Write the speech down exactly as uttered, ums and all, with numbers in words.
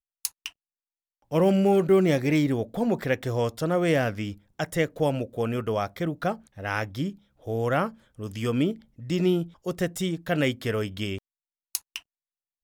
Oro mundu ni agiriirwo kwamukira kihoto na wiathi atekwamukwo ni undu wa kiruka, rangi, hura, rũthiomi, ndini, uteti kana ikero ingi.